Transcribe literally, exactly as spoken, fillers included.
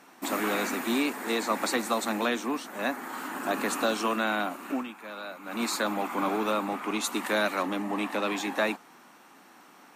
S'arriba des d'aquí, és el passeig dels anglesos, eh? Aquesta zona única de Niça, molt coneguda, molt turística, realment bonica de visitar.